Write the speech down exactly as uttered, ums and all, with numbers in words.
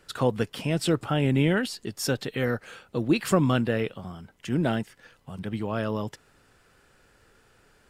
It's called The Cancer Pioneers. It's set to air a week from Monday on June ninth on W I L L.